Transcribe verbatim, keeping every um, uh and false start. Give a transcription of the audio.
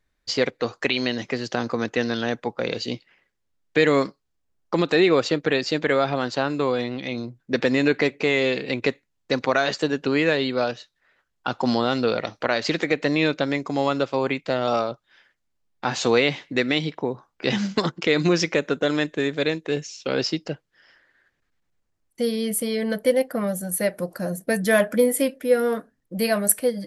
ciertos crímenes que se estaban cometiendo en la época y así. Pero, como te digo, siempre, siempre vas avanzando en, en dependiendo de qué, qué- en qué temporada estés de tu vida y vas acomodando, ¿verdad? Para decirte que he tenido también como banda favorita a Zoé de México, que, Ujú. que es música totalmente diferente, es suavecita. Sí, sí, uno tiene como sus épocas. Pues yo al principio, digamos que